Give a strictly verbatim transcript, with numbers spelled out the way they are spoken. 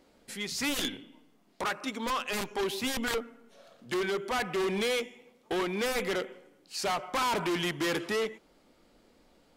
Difficile, pratiquement impossible de ne pas donner au nègre sa part de liberté.